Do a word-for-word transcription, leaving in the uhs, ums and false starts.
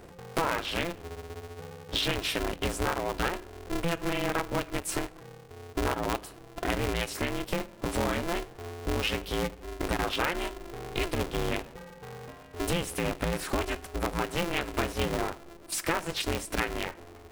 Пажи, женщины из народа, бедные работницы, народ, ремесленники, воины, мужики, горожане и другие. Действие происходит во владениях Базилио, в сказочной стране.